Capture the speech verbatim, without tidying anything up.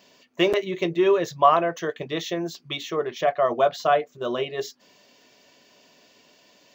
Thing that you can do is monitor conditions. Be sure to check our website for the latest